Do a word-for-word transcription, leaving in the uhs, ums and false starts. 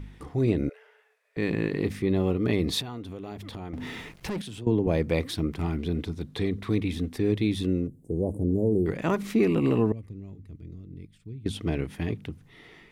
Quinn, uh, if you know what I mean. Sounds of a Lifetime takes us all the way back sometimes into the twenties and thirties and the rock and roll era. I feel a little rock and roll coming on next week, as a matter of fact.